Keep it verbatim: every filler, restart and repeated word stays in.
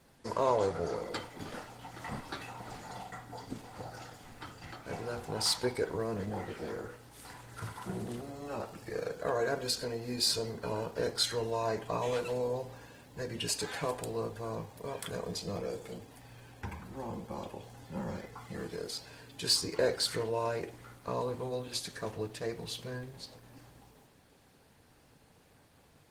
Some olive oil. I've left my spigot running over there. Not good. Alright, I'm just going to use some uh, extra light olive oil. Maybe just a couple of, uh, well, that one's not open. Wrong bottle. Alright, here it is. Just the extra light olive oil, just a couple of tablespoons.